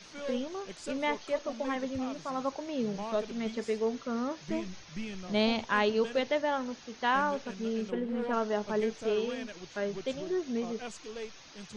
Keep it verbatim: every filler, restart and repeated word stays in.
prima, e minha tia ficou com raiva de mim e falava comigo. Só que minha tia pegou um câncer, né? Aí eu fui até ver ela no hospital, só que infelizmente ela veio a falecer faz tem nem dois meses.